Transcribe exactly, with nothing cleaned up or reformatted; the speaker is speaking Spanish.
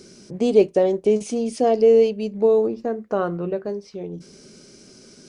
Directamente sí sale David Bowie cantando la canción.